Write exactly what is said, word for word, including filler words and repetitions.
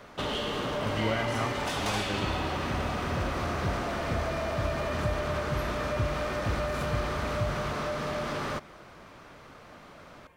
warehouse label.